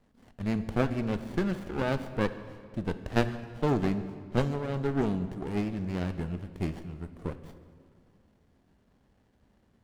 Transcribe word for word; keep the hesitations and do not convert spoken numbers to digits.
and imparting a sinister aspect to the tacked clothing hung around the room to aid in the identification of the corpse.